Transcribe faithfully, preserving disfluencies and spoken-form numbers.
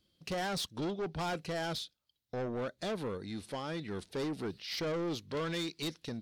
Podcasts, Google Podcasts, or wherever you find your favorite shows. Bernie, it can